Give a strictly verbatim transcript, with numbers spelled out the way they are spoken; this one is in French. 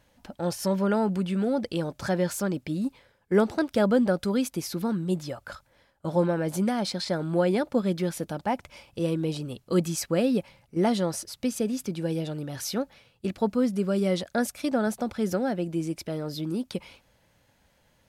En s'envolant au bout du monde et en traversant les pays, l'empreinte carbone d'un touriste est souvent médiocre. Romain Masina a cherché un moyen pour réduire cet impact et a imaginé Odyssway, l'agence spécialiste du voyage en immersion. Il propose des voyages inscrits dans l'instant présent avec des expériences uniques.